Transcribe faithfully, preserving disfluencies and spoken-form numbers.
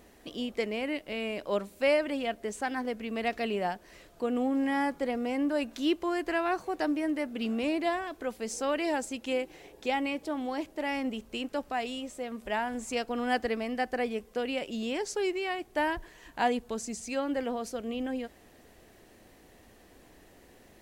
y tener eh, orfebres y artesanas de primera calidad, con un tremendo equipo de trabajo también de primera, profesores, así que, que han hecho muestras en distintos países, en Francia, con una tremenda trayectoria, y eso hoy día está a disposición de los osorninos. Y